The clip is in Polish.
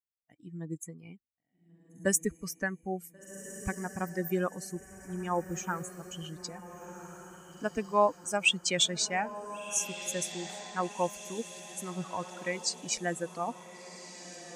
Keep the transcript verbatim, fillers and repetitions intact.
i w medycynie. Bez tych postępów tak naprawdę wiele osób nie miałoby szans na przeżycie. Dlatego zawsze cieszę się z sukcesów naukowców, z nowych odkryć i śledzę to.